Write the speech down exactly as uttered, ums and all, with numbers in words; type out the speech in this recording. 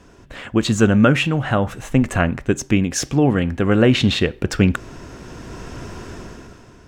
which is an emotional health think tank that's been exploring the relationship between